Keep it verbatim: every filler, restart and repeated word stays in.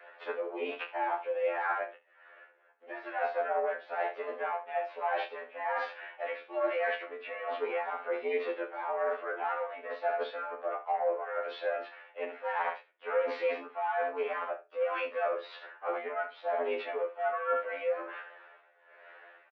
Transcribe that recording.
to the week after they happen. Visit us at our website, div.net slash divcast, and explore the extra materials we have for you to devour for not only this episode, but all of our episodes. In fact, during Season five, we have a daily dose of Europe seventy-two ephemera for you.